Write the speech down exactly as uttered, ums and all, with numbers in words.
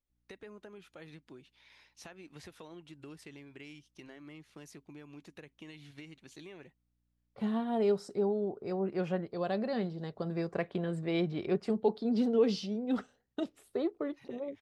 Até perguntar meus pais depois. Sabe, você falando de doce, eu lembrei que na minha infância eu comia muito traquinas verde, você lembra? Cara, eu, eu, eu, eu já eu era grande, né? Quando veio o Traquinas Verde, eu tinha um pouquinho de nojinho, não sei por quê.